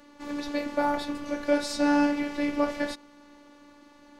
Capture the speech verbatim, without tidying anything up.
It's been embarrassing because uh, you leave like a